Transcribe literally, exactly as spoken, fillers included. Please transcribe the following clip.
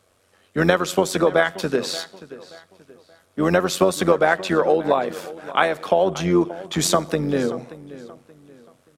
You're never supposed to go back to this. You were never supposed to go back to your old life. I have called you to something new.